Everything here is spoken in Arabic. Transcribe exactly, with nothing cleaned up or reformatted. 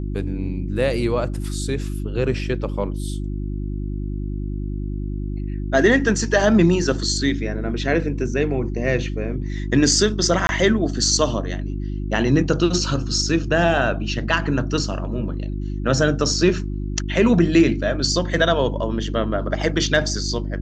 بنلاقي وقت في الصيف غير الشتاء خالص. بعدين انت نسيت اهم ميزه في الصيف، يعني انا مش عارف انت ازاي ما قلتهاش، فاهم؟ ان الصيف بصراحه حلو في السهر، يعني يعني ان انت تسهر في الصيف ده بيشجعك انك تسهر عموما. يعني إن مثلا انت الصيف حلو بالليل، فاهم؟ الصبح ده انا ببقى مش ما ما بحبش نفسي الصبح.